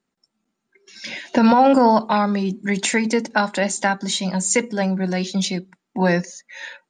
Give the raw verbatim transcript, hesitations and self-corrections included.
The Mongol army retreated after establishing a sibling relationship with